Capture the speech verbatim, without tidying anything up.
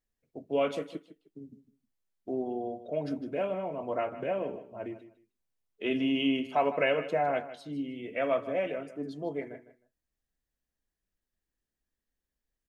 O plot é que o cônjuge dela, né, o namorado dela, o marido, ele fala pra ela que, a, que ela velha, antes deles morrer, né?